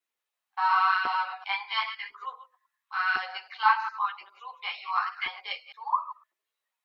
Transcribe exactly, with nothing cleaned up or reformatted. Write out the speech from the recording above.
um, and then the group, uh, the class or the group that you are attended to.